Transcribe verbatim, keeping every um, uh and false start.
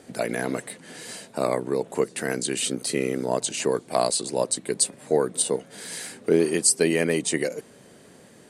dynamic, uh, real quick transition team, lots of short passes, lots of good support. So it's the N H